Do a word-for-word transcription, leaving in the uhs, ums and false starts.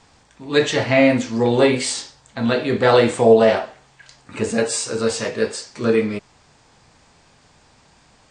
let your hands release and let your belly fall out, because that's, as I said, that's letting the